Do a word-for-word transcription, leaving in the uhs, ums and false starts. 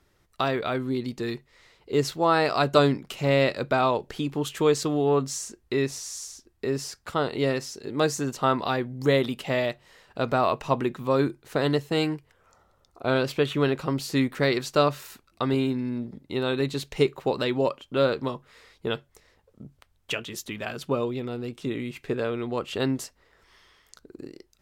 I, I really do. It's why I don't care about People's Choice Awards. It's, it's kind of, yes, most of the time I rarely care about a public vote for anything, uh, especially when it comes to creative stuff. I mean, you know, they just pick what they watch. Uh, well, you know, judges do that as well. You know, they you pick that and watch. And